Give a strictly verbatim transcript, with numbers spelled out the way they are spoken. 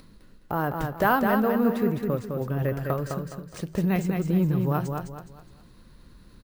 А, да, мен много ме очуди какво се България така с тринайсет години на власт.